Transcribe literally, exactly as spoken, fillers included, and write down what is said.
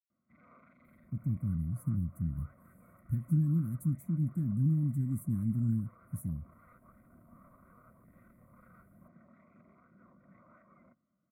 어떨까 생각이 듭니다. 백분야님 아침 출근길 눈이 지역에 있으니 안전운행 하세요.